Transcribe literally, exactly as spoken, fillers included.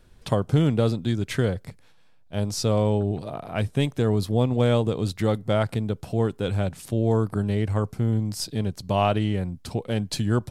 harpoon doesn't do the trick. And so I think there was one whale that was drugged back into port that had four grenade harpoons in its body. And to, and to your